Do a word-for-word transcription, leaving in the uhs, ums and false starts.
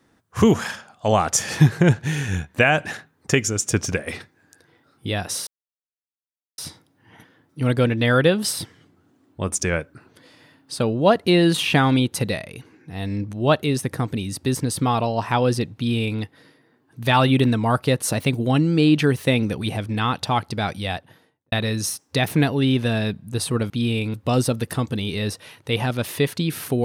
Whew, a lot. That takes us to today. Yes. You want to go into narratives? Let's do it. So what is Xiaomi today? And what is the company's business model? How is it being valued in the markets? I think one major thing that we have not talked about yet that is definitely the the sort of being buzz of the company is they have a fifty-four